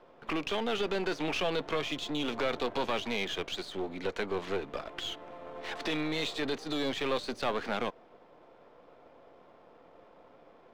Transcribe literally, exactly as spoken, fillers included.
Wykluczone, że będę zmuszony prosić Nilfgaard o poważniejsze przysługi, dlatego wybacz. W tym mieście decydują się losy całych narodów.